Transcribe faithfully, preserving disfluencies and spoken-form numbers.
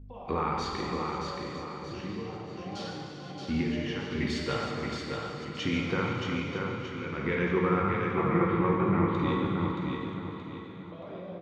lásky, lásky, Ježiša Krista, Krista, číta, číta, číta, Geregová, Geregová,